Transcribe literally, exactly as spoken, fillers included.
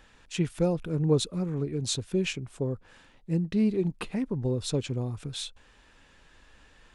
she felt and was utterly insufficient for, indeed incapable of such an office.